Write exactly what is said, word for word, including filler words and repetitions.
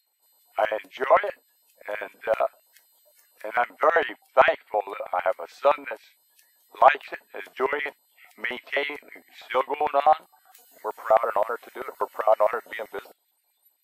I enjoy it, and uh, and I'm very thankful that I have a son that likes it, enjoying it, maintaining it, still going on. We're proud and honored to do it. We're proud and honored to be in business.